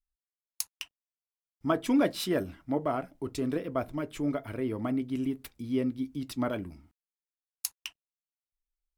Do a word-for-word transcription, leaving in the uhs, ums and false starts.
Machunga achiel mobar otenre e bath machunga ariyo manigi lith yien gi it maralum.